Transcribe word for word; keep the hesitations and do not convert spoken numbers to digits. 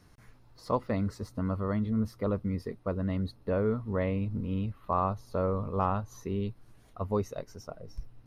Solfaing system of arranging the scale of music by the names do, re, mi, fa, sol, la, si, a voice exercise.